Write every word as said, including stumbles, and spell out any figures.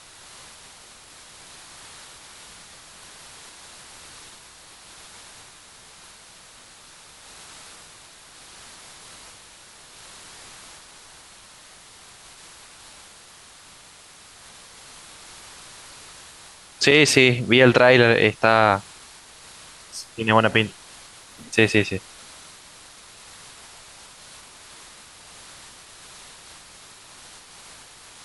Sí, sí, vi el tráiler, está... tiene buena pinta. Sí, sí, sí.